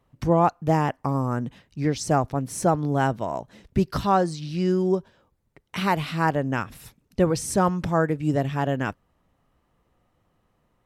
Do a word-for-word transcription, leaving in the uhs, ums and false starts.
brought that on yourself on some level because you had had enough. There was some part of you that had enough.